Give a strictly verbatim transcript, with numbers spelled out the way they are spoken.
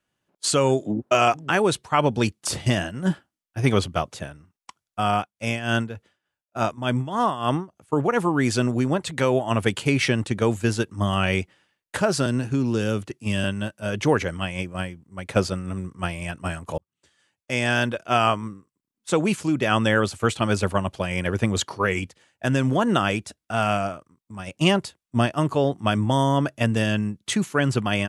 So uh, I was probably ten. I think I was about ten. Uh, and uh, my mom, for whatever reason, we went to go on a vacation to go visit my cousin who lived in uh, Georgia, my, my, my cousin, my aunt, my uncle. And um, so we flew down there. It was the first time I was ever on a plane. Everything was great. And then one night, uh, my aunt, my uncle, my mom, and then two friends of my